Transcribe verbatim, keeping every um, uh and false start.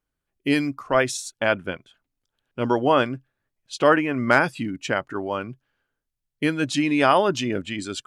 in Christ's advent. Number one, starting in Matthew chapter one, in the genealogy of Jesus